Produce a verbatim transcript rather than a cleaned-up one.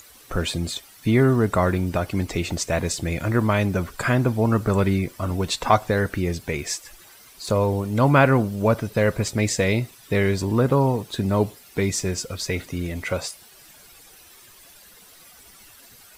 person's fear regarding documentation status may undermine the kind of vulnerability on which talk therapy is based. So no matter what the therapist may say, there is little to no basis of safety and trust.